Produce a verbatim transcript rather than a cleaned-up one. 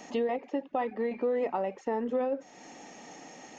Directed by Grigory Alexandrov.